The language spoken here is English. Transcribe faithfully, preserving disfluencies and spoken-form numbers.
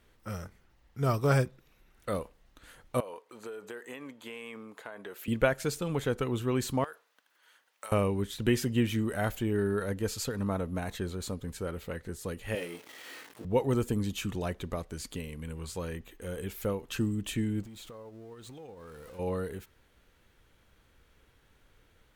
Uh, no, go ahead. Oh, oh, the their in-game kind of feedback system, which I thought was really smart. Uh, which basically gives you, after your, I guess, a certain amount of matches or something to that effect, it's like, hey, what were the things that you liked about this game? And it was like, uh, it felt true to the Star Wars lore, or if